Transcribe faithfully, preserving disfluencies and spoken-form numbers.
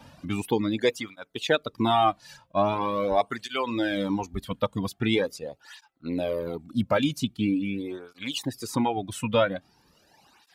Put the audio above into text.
безусловно, негативный отпечаток на э, определенное, может быть, вот такое восприятие э, и политики, и личности самого государя.